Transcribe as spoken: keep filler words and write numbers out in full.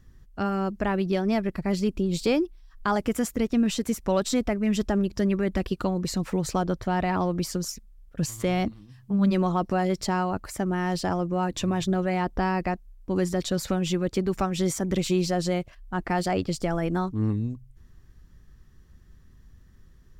uh, pravidelne, napríklad každý týždeň, ale keď sa stretneme všetci spoločne, tak viem, že tam nikto nebude taký, komu by som flusla do tváre, alebo by som proste mu nemohla povedať, že čau, ako sa máš, alebo čo máš nové a tak a povedz dačo o svojom živote. Dúfam, že sa držíš a že makáš a ideš ďalej, no. Mm-hmm.